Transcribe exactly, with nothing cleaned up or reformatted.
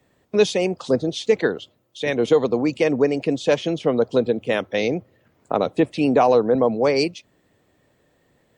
The same Clinton stickers. Sanders over the weekend winning concessions from the Clinton campaign on a fifteen dollars minimum wage.